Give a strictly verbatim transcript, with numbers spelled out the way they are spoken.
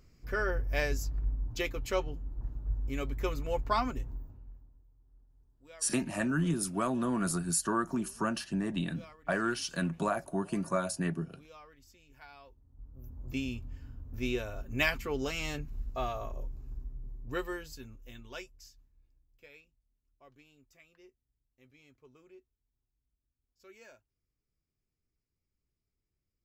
occur as Jacob Trouble, you know, becomes more prominent. Saint Henry is well known as a historically French-Canadian, Irish, and black working-class neighborhood. We already see how the the uh, natural land, uh, rivers and, and lakes, okay, are being tainted and being polluted. So yeah.